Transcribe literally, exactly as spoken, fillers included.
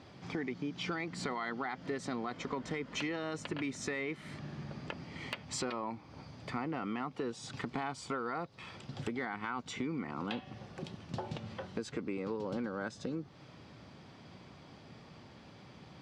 through the heat shrink, so I wrapped this in electrical tape just to be safe. So time to mount this capacitor up, figure out how to mount it. This could be a little interesting.